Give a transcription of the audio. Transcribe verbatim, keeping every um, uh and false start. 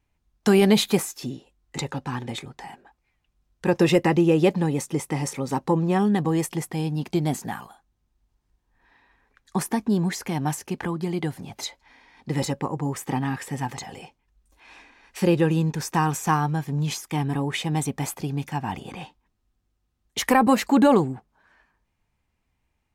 To je neštěstí, řekl pán ve žlutém. Protože tady je jedno, jestli jste heslo zapomněl, nebo jestli jste je nikdy neznal. Ostatní mužské masky proudily dovnitř. Dveře po obou stranách se zavřely. Fridolín tu stál sám v mnišském rouše mezi pestrými kavalíry. Škrabošku dolů!